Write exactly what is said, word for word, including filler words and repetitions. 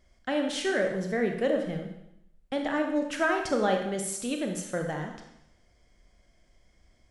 I am sure it was very good of him, and I will try to like Miss Stevens for that.